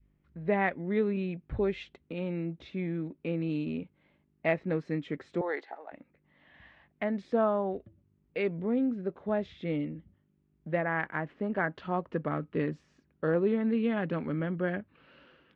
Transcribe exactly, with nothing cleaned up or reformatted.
that really pushed into any ethnocentric storytelling. And so it brings the question that I, I think I talked about this earlier in the year. I don't remember.